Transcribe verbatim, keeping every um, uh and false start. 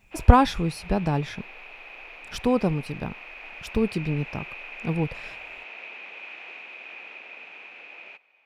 Спрашиваю себя дальше. Что там у тебя? Что тебе не так? Вот.